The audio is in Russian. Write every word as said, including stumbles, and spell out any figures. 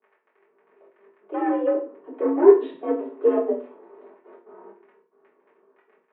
Знаю, а ты можешь это сделать?